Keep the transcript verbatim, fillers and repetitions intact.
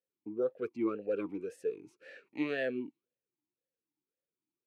work with you on whatever this is. Um,